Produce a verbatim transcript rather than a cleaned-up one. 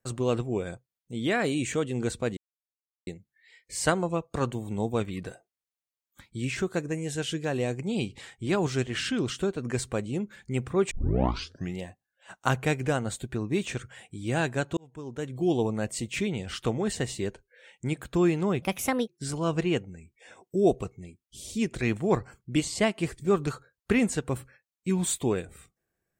Нас было двое. Я и еще один господин. Самого продувного вида. Еще когда не зажигали огней, я уже решил, что этот господин не прочь меня. А когда наступил вечер, я готов был дать голову на отсечение, что мой сосед, никто иной, как самый зловредный, опытный, хитрый вор без всяких твердых принципов и устоев.